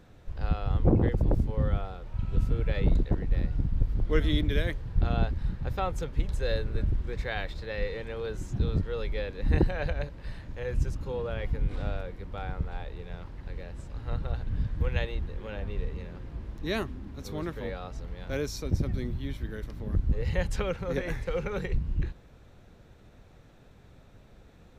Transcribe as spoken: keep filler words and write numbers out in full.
Uh, I'm grateful for uh, the food I eat every day. What have you eaten today? Uh, I found some pizza in the, the trash today, and it was it was really good. And it's just cool that I can uh, get by on that, you know. I guess when I need when I need it, you know. Yeah, that's it was wonderful. Pretty awesome. Yeah. That is something you should be grateful for. Yeah, totally, yeah. totally.